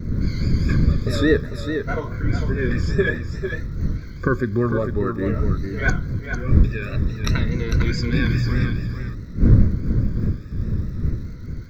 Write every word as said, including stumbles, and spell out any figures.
That's it. That's it. Perfect board block board, dude. Yeah. Yeah. Yeah. Loosen in.